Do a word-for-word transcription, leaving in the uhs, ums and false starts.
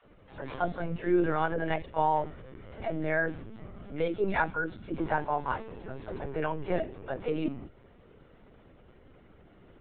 are hustling through, they're on to the next ball, and they're making efforts to get that ball high. So sometimes they don't get it, but they